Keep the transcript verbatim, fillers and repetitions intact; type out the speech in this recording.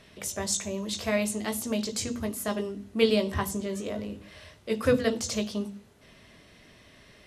express train, which carries an estimated two point seven million passengers yearly, equivalent to taking